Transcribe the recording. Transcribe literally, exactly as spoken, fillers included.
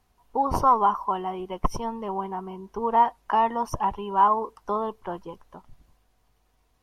Puso bajo la dirección de Buenaventura Carlos Arribau todo el proyecto.